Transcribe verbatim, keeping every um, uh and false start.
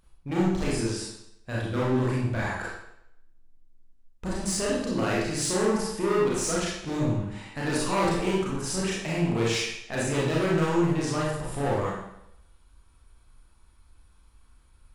new places, and no looking back. But instead of delight, his soul was filled with such gloom, and his heart ached with such anguish as he had never known in his life before.